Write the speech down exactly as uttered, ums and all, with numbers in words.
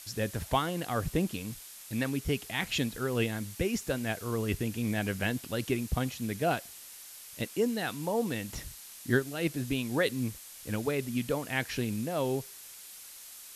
that define our thinking, and then we take actions early on based on that early thinking, that event, like getting punched in the gut. And in that moment, your life is being written in a way that you don't actually know